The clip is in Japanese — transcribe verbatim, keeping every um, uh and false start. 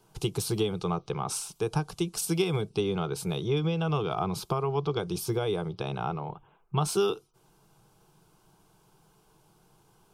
ティクスゲームとなってます。で、タクティクスゲームっていうのはですね、有名なのがあのスパロボとかディスガイアみたいなあのマス